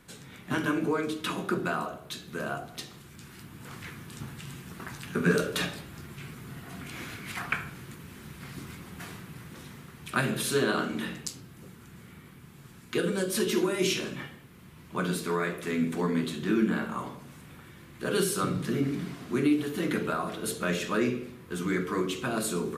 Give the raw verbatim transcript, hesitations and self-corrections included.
And I'm going to talk about that a bit. I have sinned. Given that situation, what is the right thing for me to do now? That is something we need to think about, especially as we approach Passover.